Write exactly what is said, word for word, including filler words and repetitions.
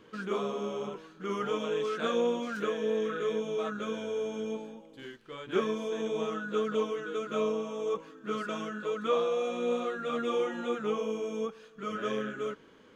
Lou, Lou, Lou, Lou, Lou, Lou, tu connais Lou, Lou, Lou, Lou, Lou, Lou, Lou, Lou, Lou, Lou, Lou, Lou, Lou, Lou, Lou, Lou.